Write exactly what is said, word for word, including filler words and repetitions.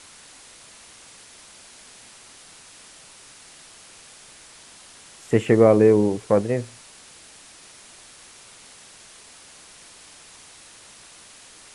Você chegou a ler os quadrinhos?